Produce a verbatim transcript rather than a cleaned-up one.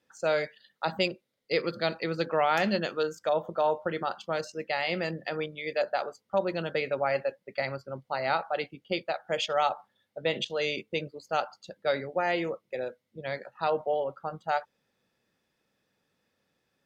So I think it was going, it was a grind, and it was goal for goal pretty much most of the game, and, and we knew that that was probably going to be the way that the game was going to play out. But if you keep that pressure up, eventually things will start to go your way. You'll get a, you know, a hell ball of contact.